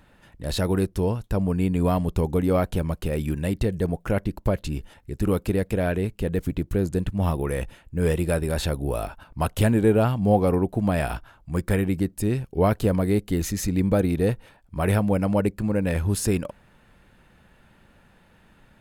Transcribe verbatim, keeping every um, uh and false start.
Nĩ acagũrĩtwo ta mũnini wa mũtongoria wa kĩama kĩa United Democratic Party, gĩturwa kĩrĩa kĩrarĩ kĩa Deputy President Mũhagũre nĩwe Rigathi Gachagua. Makĩanĩrĩra mogarũrũku maya, mũikarĩri gĩtĩ wa kĩama gĩkĩ Cecily Mbarire marĩ hamwe na mwandĩki mũnene Hussein